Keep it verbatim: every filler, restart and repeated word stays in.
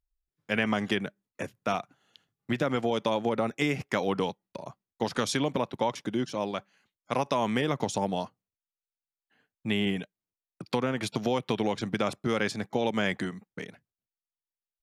enemmänkin, että mitä me voidaan, voidaan ehkä odottaa. Koska jos silloin pelattu kaksikymmentäyksi alle, rata on melko sama, niin todennäköisesti voittotuloksen pitäisi pyöriä sinne kolmeenkymmeneen.